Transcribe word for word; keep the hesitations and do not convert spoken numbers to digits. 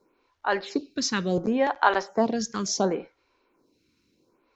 El xic passava el dia a les terres del Saler.